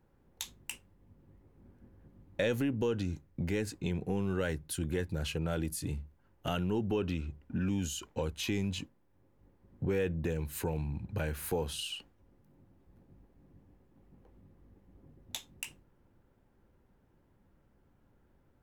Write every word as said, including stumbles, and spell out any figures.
Everybody get im own right to get nationality, and nobody lose or change where dem from by force.